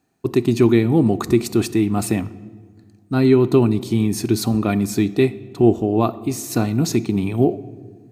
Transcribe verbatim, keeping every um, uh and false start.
法的助言を目的としていません。内容等に起因する損害について当法は一切の責任を